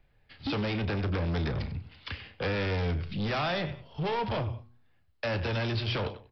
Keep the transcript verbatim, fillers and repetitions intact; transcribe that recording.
som er en af dem, der bliver anmeldt i aften. Øh, jeg håber, at den er lige så sjov